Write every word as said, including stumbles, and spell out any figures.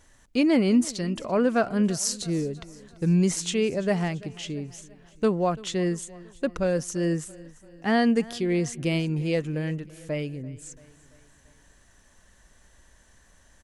In an instant, Oliver understood the mystery of the handkerchiefs, the watches, the purses, and the curious game he had learned at Fagin's.